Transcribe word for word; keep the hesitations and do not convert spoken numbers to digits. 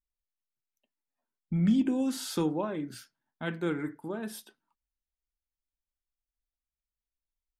Meadows survives at the request